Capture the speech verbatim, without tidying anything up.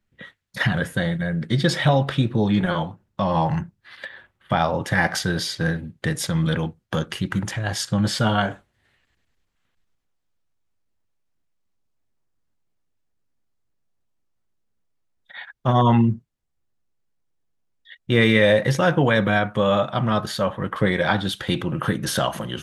kind of thing. And it just helped people, you know, um, file taxes and did some little bookkeeping tasks on the side. Um, yeah, yeah, it's like a web app, but I'm not the software creator. I just pay people to create the software and just